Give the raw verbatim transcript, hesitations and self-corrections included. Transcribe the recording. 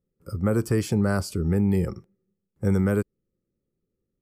of Meditation Master Min Neum and the Meditation